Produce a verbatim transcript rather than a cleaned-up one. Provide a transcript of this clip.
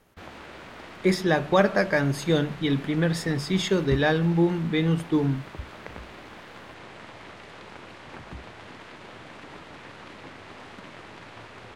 Es la cuarta canción y el primer sencillo del álbum Venus Doom.